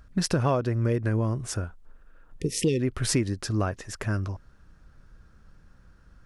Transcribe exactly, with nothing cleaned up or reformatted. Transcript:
Mister Harding made no answer, but slowly proceeded to light his candle.